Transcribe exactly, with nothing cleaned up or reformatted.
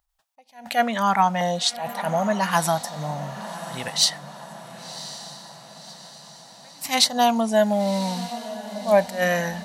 و کم کم این آرامش در تمام لحظاتمون جاری بشه. مدیتیشن امروزمون مورد